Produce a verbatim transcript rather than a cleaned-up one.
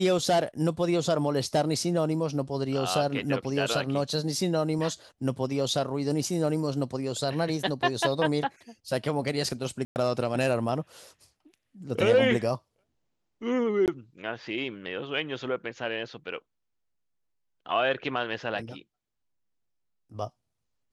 usar, no podía usar molestar ni sinónimos, no podría ah, usar, no podía usar aquí. noches ni sinónimos, no podía usar ruido ni sinónimos, no podía usar nariz, no podía usar dormir. O sea, ¿cómo querías que te lo explicara de otra manera, hermano? Lo tenía Ay. complicado. Ah, sí, me dio sueño solo de pensar en eso, pero a ver qué más me sale Venga. aquí. Va.